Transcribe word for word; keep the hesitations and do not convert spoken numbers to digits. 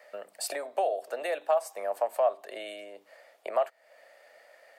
Slog bort en del passningar, framförallt i, i match.